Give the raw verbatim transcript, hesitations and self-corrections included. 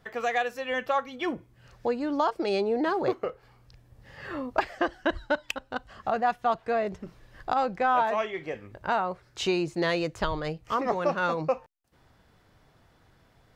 Because I got to sit here and talk to you. Well, you love me and you know it. Oh, that felt good. Oh, God. That's all you're getting. Oh, geez, now you tell me. I'm going home.